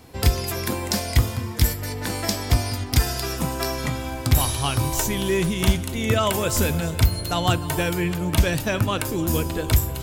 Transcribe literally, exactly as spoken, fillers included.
පහන්සිලෙහි හිටි අවසන තවත් දැවෙනු බැහැ මතුවට